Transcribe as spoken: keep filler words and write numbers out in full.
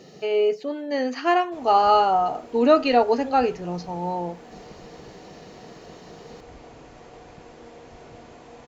에 쏟는 사랑과 노력이라고 생각이 들어서